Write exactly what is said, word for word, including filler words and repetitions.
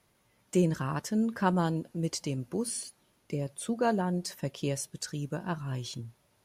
Den Raten kann man mit dem Bus der Zugerland Verkehrsbetriebe erreichen.